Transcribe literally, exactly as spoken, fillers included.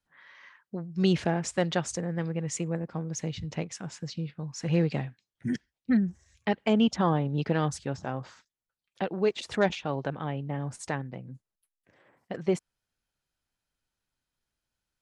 Me first, then Justin, and then we're going to see where the conversation takes us as usual. So here we go. At any time, you can ask yourself, at which threshold am I now standing? At this